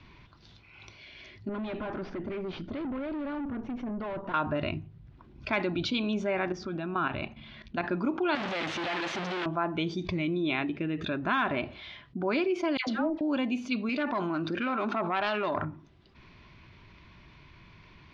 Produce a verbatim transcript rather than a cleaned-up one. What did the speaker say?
În o mie patru sute treizeci și trei, boierii erau împărțiți în două tabere. Ca de obicei, miza era destul de mare. Dacă grupul advers era găsit vinovat de hiclenie, adică de trădare, boierii se alegeau cu redistribuirea pământurilor în favoarea lor.